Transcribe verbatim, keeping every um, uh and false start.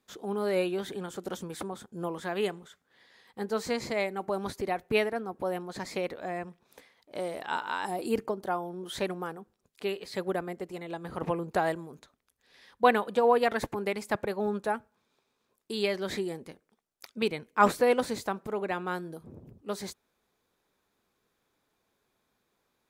uno de ellos y nosotros mismos no lo sabíamos. Entonces eh, no podemos tirar piedras, no podemos hacer, eh, eh, a, a ir contra un ser humano que seguramente tiene la mejor voluntad del mundo. Bueno, yo voy a responder esta pregunta y es lo siguiente. Miren, a ustedes los están programando, los est-